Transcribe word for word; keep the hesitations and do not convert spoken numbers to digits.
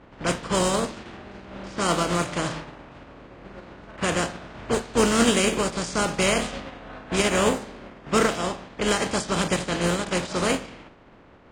Bako sahabat marka kada unun leeg oo tasaabeer yarow burco ilaa intaas ba hadeertan la qaybsaday